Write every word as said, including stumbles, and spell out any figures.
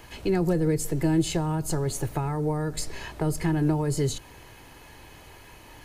You know, whether it's the gunshots or it's the fireworks, those kind of noises.